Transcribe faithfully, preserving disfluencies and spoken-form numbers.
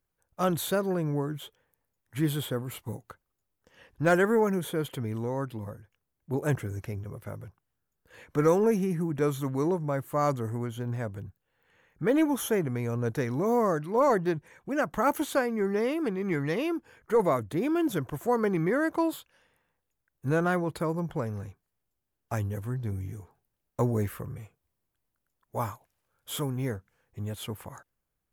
unsettling words Jesus ever spoke. Not everyone who says to me, Lord, Lord, will enter the kingdom of heaven, but only he who does the will of my Father who is in heaven. Many will say to me on that day, Lord, Lord, did we not prophesy in your name, and in your name drove out demons and perform many miracles? And then I will tell them plainly, I never knew you. Away from me. Wow, so near and yet so far.